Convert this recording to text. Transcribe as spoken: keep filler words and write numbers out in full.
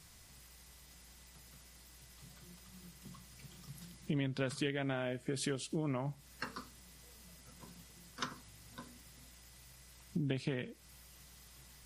Y mientras llegan a Efesios uno, deje